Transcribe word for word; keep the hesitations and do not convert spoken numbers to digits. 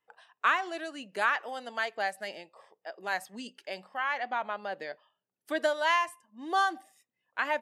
I literally got on the mic last night and last week and cried about my mother for the last month. I have